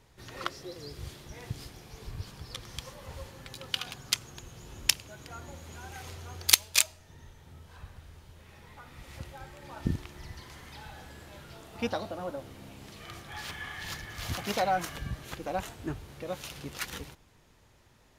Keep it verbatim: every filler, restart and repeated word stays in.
Kita ko tanaw daw. Kita dah. Kita dah. No, kita. Kita.